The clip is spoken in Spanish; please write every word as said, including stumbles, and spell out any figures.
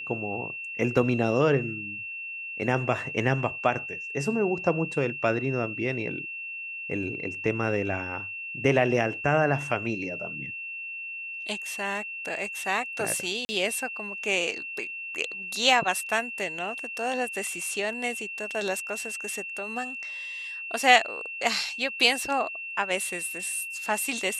como el dominador en, en ambas, en ambas partes. Eso me gusta mucho del Padrino también y el, el, el tema de la, de la lealtad a la familia también. Exacto, exacto, Claro. sí, y eso como que pe- pe- guía bastante, ¿no? De todas las decisiones y todas las cosas que se toman. O sea, u- ah, yo pienso a veces es fácil